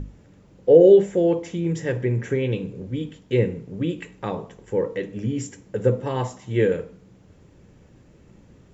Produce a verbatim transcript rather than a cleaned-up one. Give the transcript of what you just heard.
All four teams have been training week in, week out for at least the past year.